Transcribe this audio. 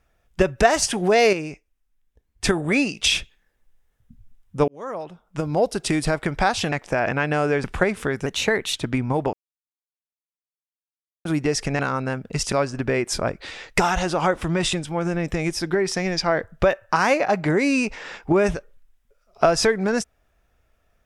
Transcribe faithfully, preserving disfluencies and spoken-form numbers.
The best way to reach the world, the multitudes, have compassion like that. And I know there's a pray for the church to be mobile. We disconnect on them. It's still always the debates like God has a heart for missions more than anything. It's the greatest thing in his heart. But I agree with a certain minister.